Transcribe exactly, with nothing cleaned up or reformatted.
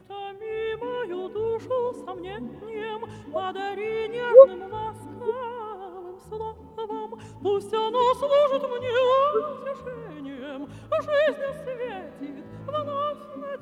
Томи мою душу сомнением, подари нежным ласкавым словом, пусть оно служит мне утешением, жизнь светит вновь.